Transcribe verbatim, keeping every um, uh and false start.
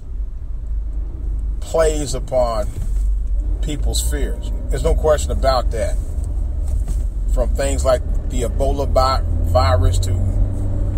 plays upon people's fears. There's no question about that. From things like the Ebola virus to